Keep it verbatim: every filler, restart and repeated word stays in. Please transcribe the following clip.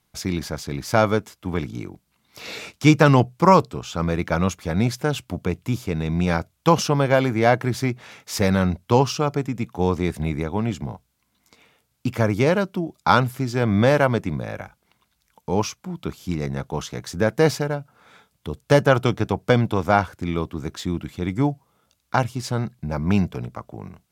βασίλισσας Ελισάβετ του Βελγίου. Και ήταν ο πρώτος Αμερικανός πιανίστας που πετύχαινε μια τόσο μεγάλη διάκριση σε έναν τόσο απαιτητικό διεθνή διαγωνισμό. Η καριέρα του άνθιζε μέρα με τη μέρα, ώσπου το χίλια εννιακόσια εξήντα τέσσερα το τέταρτο και το πέμπτο δάχτυλο του δεξιού του χεριού άρχισαν να μην τον υπακούν.